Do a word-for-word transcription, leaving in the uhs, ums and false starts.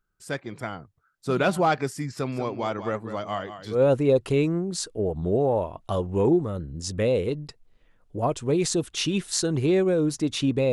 second time. So that's why I could see somewhat why the ref was like, all right. Just... Were there kings or more a Roman's bed? What race of chiefs and heroes did she bear?